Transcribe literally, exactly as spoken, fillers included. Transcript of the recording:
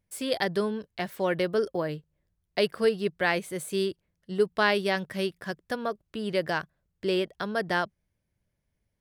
ꯁꯤ ꯑꯗꯨꯝ ꯑꯦꯐꯣꯔꯗꯦꯕꯜ ꯑꯣꯏ, ꯑꯩꯈꯣꯏꯒꯤ ꯄ꯭ꯔꯥꯏꯁ ꯑꯁꯤ ꯂꯨꯄꯥ ꯌꯥꯡꯈꯩ ꯈꯛꯇꯃꯛ ꯄꯤꯔꯒ ꯄ꯭ꯂꯦꯠ ꯑꯃꯗ